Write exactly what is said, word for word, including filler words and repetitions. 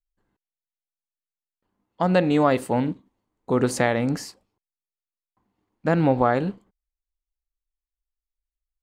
On the new iPhone, go to Settings, then Mobile,